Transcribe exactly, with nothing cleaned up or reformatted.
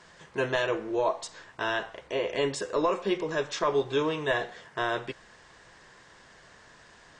no matter what. Uh, and a lot of people have trouble doing that uh, because